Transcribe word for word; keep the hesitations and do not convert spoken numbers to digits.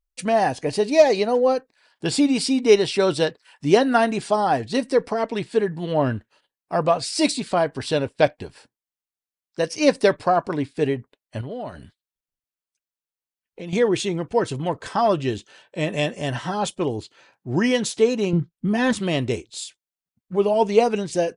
mask. I said, yeah, you know what? The C D C data shows that the N ninety-fives, if they're properly fitted and worn, are about sixty-five percent effective. That's if they're properly fitted and worn. And here we're seeing reports of more colleges and, and, and hospitals reinstating mask mandates with all the evidence that